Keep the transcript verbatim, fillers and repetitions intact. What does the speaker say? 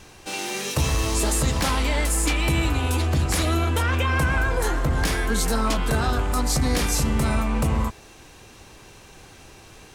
Zasypaje síni zu bagan, už dál dál on снится нам.